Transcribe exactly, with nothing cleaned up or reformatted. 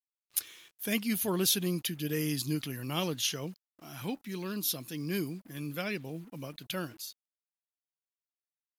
Thank you for listening to today's Nuclear Knowledge Show. I hope you learned something new and valuable about deterrence.